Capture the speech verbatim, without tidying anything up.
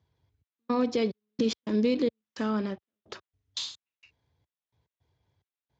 Moja jumlisha mbili sawa na tatu.